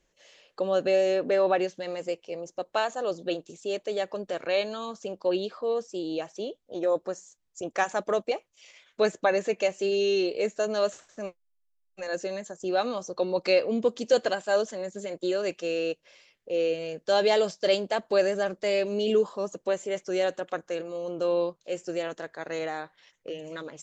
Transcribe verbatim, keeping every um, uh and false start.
Como ve, veo varios memes de que mis papás a los veintisiete ya con terreno, cinco hijos y así, y yo pues sin casa propia, pues parece que así estas nuevas generaciones así vamos, o como que un poquito atrasados en ese sentido de que eh, todavía a los treinta puedes darte mil lujos, te puedes ir a estudiar a otra parte del mundo, estudiar otra carrera, eh, una maestría.